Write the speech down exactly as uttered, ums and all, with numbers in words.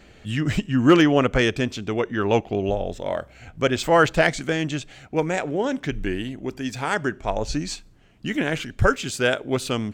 you you really want to pay attention to what your local laws are. But as far as tax advantages, well, Matt, one could be with these hybrid policies, you can actually purchase that with some